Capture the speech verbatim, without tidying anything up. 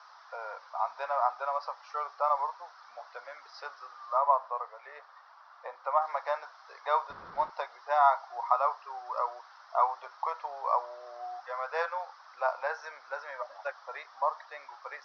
عندنا عندنا مثلا في الشغل بتاعنا برضو مهتمين بالسيلز لأبعد درجة. ليه؟ انت مهما كانت جودة المنتج بتاعك وحلاوته او او دقته او جمدانه، لا لازم لازم يبقى عندك فريق ماركتينج وفريق